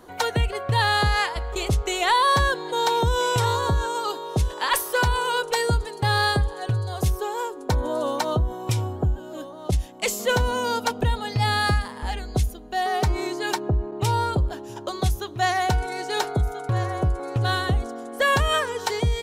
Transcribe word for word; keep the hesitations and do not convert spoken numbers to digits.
poder gritar que te amo. A sol pra iluminar o nosso amor. É chuva pra molhar o nosso beijo, oh, o nosso beijo.